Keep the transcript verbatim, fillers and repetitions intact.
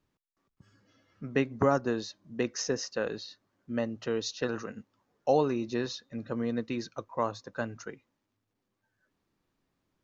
Big brothers big sisters mentors children, all ages in communities across the country.